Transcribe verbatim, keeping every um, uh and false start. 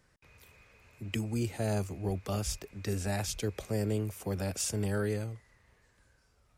Do we have robust disaster planning for that scenario?